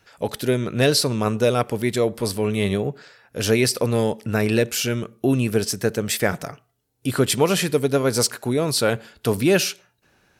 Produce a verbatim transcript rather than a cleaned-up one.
o którym Nelson Mandela powiedział po zwolnieniu, że jest ono najlepszym uniwersytetem świata. I choć może się to wydawać zaskakujące, to wiesz,